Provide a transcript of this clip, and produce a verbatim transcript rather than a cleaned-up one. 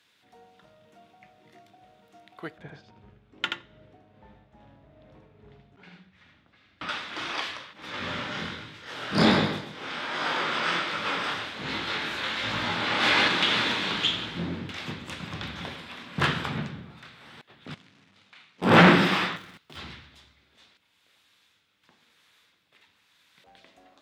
Quick test.